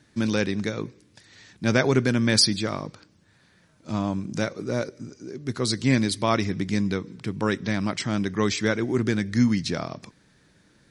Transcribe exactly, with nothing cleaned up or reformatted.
and let him go. Now that would have been a messy job. Um, that, that, because again, his body had begun to, to break down. I'm not trying to gross you out. It would have been a gooey job.